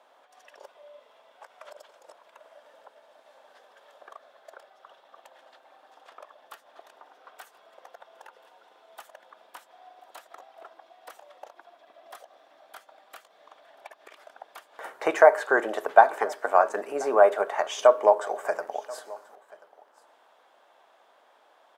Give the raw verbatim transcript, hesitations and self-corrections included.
T-track screwed into the back fence provides an easy way to attach stop blocks or featherboards.